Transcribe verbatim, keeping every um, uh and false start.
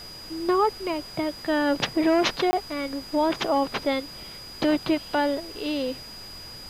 Not nectar curved, roasted and washed often to triple A.